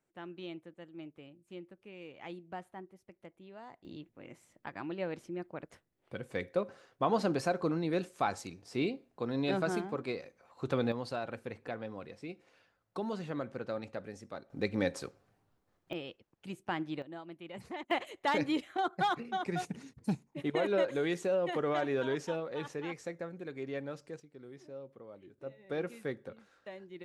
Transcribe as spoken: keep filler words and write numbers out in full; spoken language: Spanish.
También, totalmente. Siento que hay bastante expectativa y pues hagámosle a ver si me acuerdo. Perfecto. Vamos a empezar con un nivel fácil, ¿sí? Con un nivel fácil Ajá. porque justamente vamos a refrescar memoria, ¿sí? ¿Cómo se llama el protagonista principal de Kimetsu? Eh, Chris Pangiro, no, mentiras. Tanjiro. Chris- Igual lo, lo hubiese dado por válido, lo hubiese dado, él sería exactamente lo que diría Noske, así que lo hubiese dado por válido. Está Eh, Chris, perfecto. Chris Tanjiro.